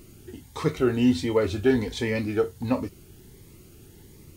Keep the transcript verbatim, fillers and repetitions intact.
quicker and easier ways of doing it, so you ended up not